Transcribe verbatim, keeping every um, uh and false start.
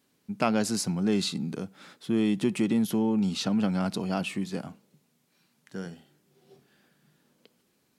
大概是什么类型的，所以就决定说你想不想跟他走下去这样。对，